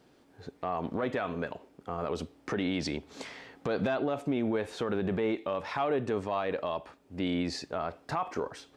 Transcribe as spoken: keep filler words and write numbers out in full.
um, right down the middle. Uh, that was pretty easy. But that left me with sort of the debate of how to divide up these uh, top drawers.